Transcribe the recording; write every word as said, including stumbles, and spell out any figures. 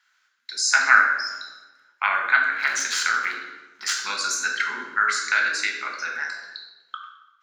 To summarize, our comprehensive survey discloses the true versatility of the method.